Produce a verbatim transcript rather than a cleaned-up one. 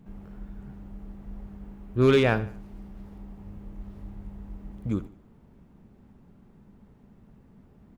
รู้หรือยังหยุด